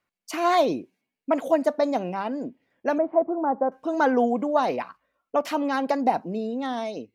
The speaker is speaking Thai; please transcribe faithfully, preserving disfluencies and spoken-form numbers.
ใช่ มันควรจะเป็นอย่างงั้น แล้วไม่ใช่เพิ่งมาจะ เพิ่งมารู้ด้วยอะ เราทำงานกันแบบนี้ไง